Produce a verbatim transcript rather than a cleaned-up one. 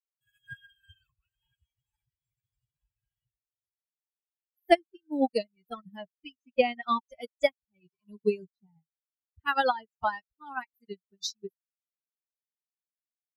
Sophie Morgan is on her feet again after a decade in a wheelchair, paralysed by a car accident when she was